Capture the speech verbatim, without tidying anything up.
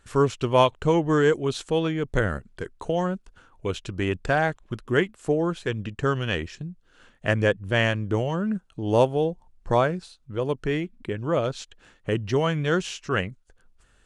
first of October, it was fully apparent that Corinth was to be attacked with great force and determination, and that Van Dorn, Lovell, Price, Villepigue, and Rust had joined their strength